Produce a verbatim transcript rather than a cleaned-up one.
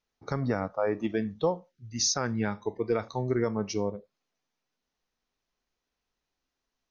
cambiata e diventò di San Jacopo della Congrega Maggiore.